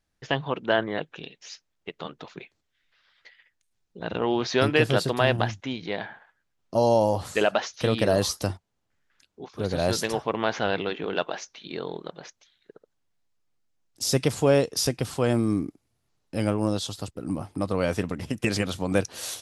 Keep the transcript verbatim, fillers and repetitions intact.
Está en Jordania, que es, qué tonto fui. La revolución ¿En qué de la fecha toma de tengo? Bastilla, Oh, de la creo que Bastille. era esta. Uf, Creo que esto era sí no tengo esta. forma de saberlo yo. La Bastille, la Bastille. Sé que fue, sé que fue en, en alguno de esos dos, pero no, no te lo voy a decir porque tienes que responder.